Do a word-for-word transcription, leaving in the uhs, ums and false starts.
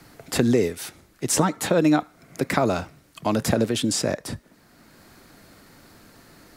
to live. It's like turning up the colour on a television set.